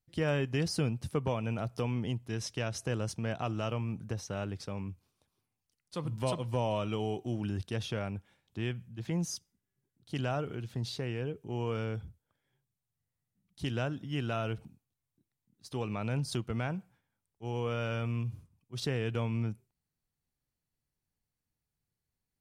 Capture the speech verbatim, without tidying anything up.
Det är sunt för barnen att de inte ska ställas med alla de, dessa liksom så, va, så... val och olika kön. Det, det finns killar och det finns tjejer, och killar gillar Stålmannen, Superman, och, och tjejer de